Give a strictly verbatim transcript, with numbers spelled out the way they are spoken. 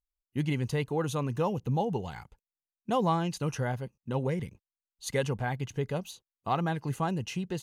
You can even take orders on the go with the mobile app. No lines, no traffic, no waiting. Schedule package pickups, automatically find the cheapest